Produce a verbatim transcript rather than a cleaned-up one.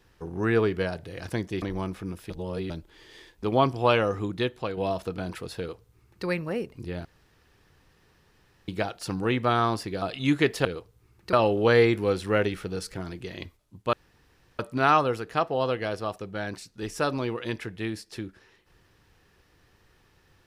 a really bad day. I think the only one from the field. And the one player who did play well off the bench was who? Dwayne Wade. Yeah. He got some rebounds. He got. You could tell, tell Wade was ready for this kind of game. But, but now there's a couple other guys off the bench. They suddenly were introduced to